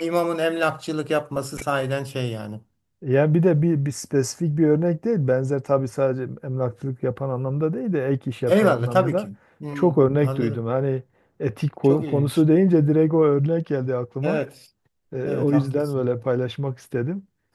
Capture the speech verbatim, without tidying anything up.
imamın emlakçılık yapması sahiden şey yani. Yani bir de bir, bir spesifik bir örnek değil. Benzer tabii sadece emlakçılık yapan anlamda değil de ek iş yapan Eyvallah tabii anlamında ki. çok Hmm, örnek duydum. anladım. Hani etik ko- Çok konusu ilginç. deyince direkt o örnek geldi aklıma. Evet. Ee, o Evet yüzden haklısın. böyle paylaşmak istedim.